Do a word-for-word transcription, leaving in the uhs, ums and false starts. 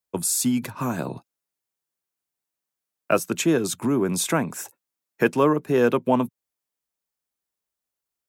of Sieg Heil. As the cheers grew in strength, Hitler appeared at one of